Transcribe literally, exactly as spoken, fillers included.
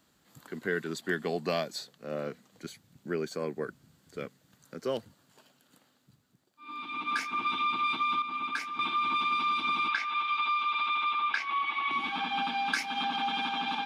compared to the Speer Gold Dots. Uh, just really solid work. So that's all.